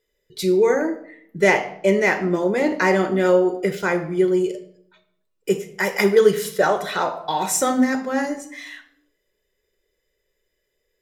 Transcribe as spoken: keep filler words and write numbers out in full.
doer that in that moment, I don't know if I really, it, I, I really felt how awesome that was.